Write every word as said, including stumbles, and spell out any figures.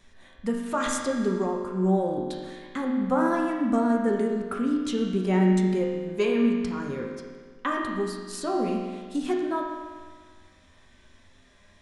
The faster the rock rolled, and by and by the little creature began to get very tired, and was sorry he had not